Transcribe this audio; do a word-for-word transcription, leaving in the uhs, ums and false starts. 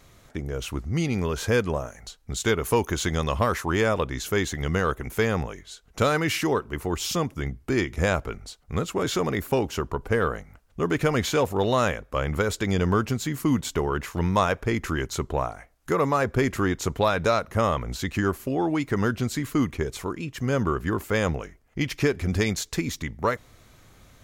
us with meaningless headlines instead of focusing on the harsh realities facing American families. Time is short before something big happens, and that's why so many folks are preparing. They're becoming self-reliant by investing in emergency food storage from My Patriot Supply. Go to my patriot supply dot com and secure four-week emergency food kits for each member of your family. Each kit contains tasty breakfast.